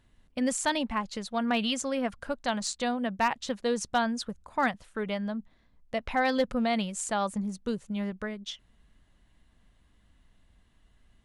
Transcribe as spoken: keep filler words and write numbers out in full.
In the sunny patches, one might easily have cooked on a stone a batch of those buns with Corinth fruit in them that Paralipomenes sells in his booth near the bridge.